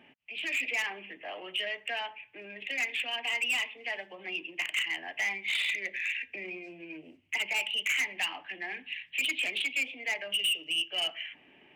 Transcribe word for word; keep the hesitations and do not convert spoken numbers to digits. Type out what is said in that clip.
的确是这样子的，我觉得，嗯，虽然说澳大利亚现在的国门已经打开了，但是，嗯，大家可以看到，可能其实全世界现在都是属于一个